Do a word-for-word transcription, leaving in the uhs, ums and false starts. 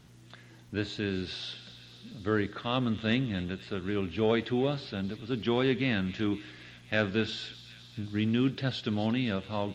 This is a very common thing, and it's a real joy to us, and it was a joy again to have this renewed testimony of how